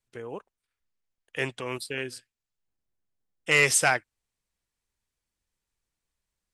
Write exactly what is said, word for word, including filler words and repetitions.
peor. Entonces, exacto.